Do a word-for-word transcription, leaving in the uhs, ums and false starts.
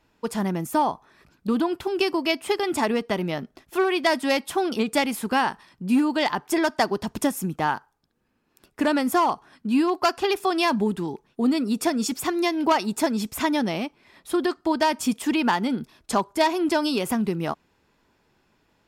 전하면서 노동통계국의 최근 자료에 따르면 플로리다주의 총 일자리 수가 뉴욕을 앞질렀다고 덧붙였습니다. 그러면서 뉴욕과 캘리포니아 모두 오는 이천이십삼 년과 이천이십사 년에 소득보다 지출이 많은 적자 행정이 예상되며